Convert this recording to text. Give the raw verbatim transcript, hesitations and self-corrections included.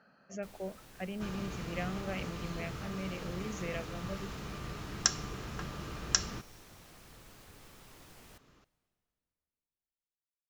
neza ko hari n'ibindi biranga imirimo ya kamere uwizera agomba gukora